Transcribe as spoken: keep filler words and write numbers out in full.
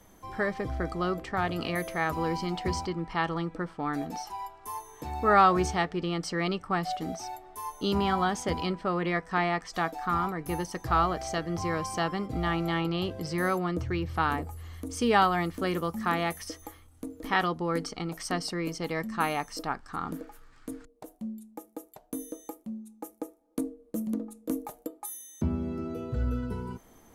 perfect for globe-trotting air travelers interested in paddling performance. We're always happy to answer any questions. Email us at info at air kayaks dot com or give us a call at seven zero seven, nine nine eight, zero one three five. See all our inflatable kayaks, paddleboards, and accessories at air kayaks dot com.